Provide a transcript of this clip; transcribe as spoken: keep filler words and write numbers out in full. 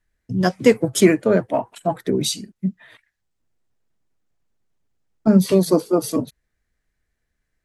なって、こう切るとやっぱ甘くて美味しいよね。うん、そうそうそうそう。